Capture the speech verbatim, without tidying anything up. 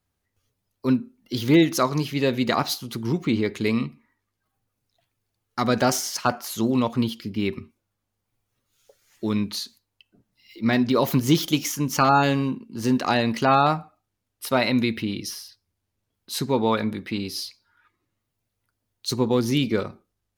Und ich will jetzt auch nicht wieder wie der absolute Groupie hier klingen, aber das hat so noch nicht gegeben. Und ich meine, die offensichtlichsten Zahlen sind allen klar. Zwei M V Ps, Super Bowl M V Ps, Super Bowl-Siege,